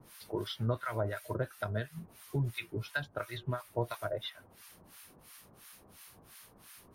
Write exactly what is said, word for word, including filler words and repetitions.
un músculs no treballa correctament, un tipus d'estrabisme pot aparèixer.